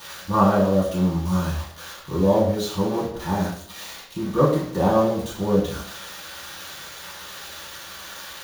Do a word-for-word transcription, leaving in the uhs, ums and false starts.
Mile after mile along his homeward path, he broke it down and tore it up.